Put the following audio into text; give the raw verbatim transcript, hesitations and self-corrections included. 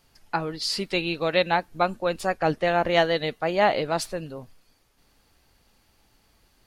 Auzitegi Gorenak bankuentzat kaltegarria den epaia ebazten du.